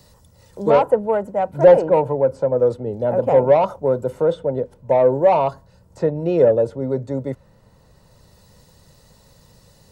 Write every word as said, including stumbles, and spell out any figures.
Lots well, of words about praise. Let's go over what some of those mean. Now, okay. the Baruch word, the first one, you, Baruch, to kneel, as we would do before.